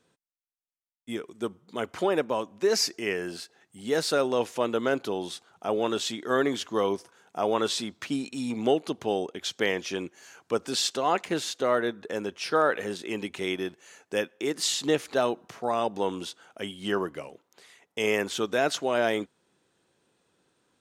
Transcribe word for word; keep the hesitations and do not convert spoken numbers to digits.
you know, the my point about this is, yes, I love fundamentals. I want to see earnings growth. I want to see P E multiple expansion. But the stock has started, and the chart has indicated that it sniffed out problems a year ago. And so that's why I